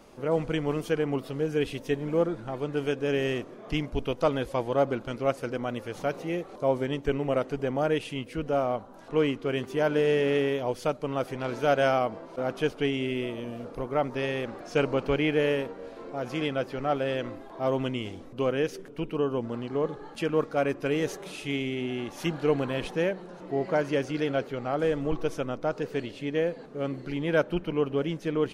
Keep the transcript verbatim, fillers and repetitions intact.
Vreau în primul rând să le mulțumesc reșițenilor, având în vedere timpul total nefavorabil pentru astfel de manifestație, că au venit în număr atât de mare și în ciuda ploii torențiale au stat până la finalizarea acestui program de sărbătorire a Zilei Naționale a României. Doresc tuturor românilor, celor care trăiesc și simt românește, cu ocazia Zilei Naționale, multă sănătate, fericire, împlinirea tuturor dorințelor